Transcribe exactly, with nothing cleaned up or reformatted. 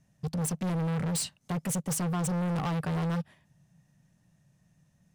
muutama se pieni murros, taikka sitten se on vaan semmoinen aikajana,